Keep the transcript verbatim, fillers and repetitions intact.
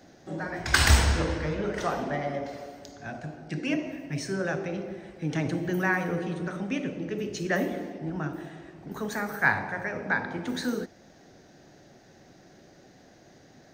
chúng ta lại được cái lựa chọn về à, trực tiếp. Ngày xưa là cái hình thành trong tương lai, đôi khi chúng ta không biết được những cái vị trí đấy, nhưng mà cũng không sao cả các các bạn kiến trúc sư.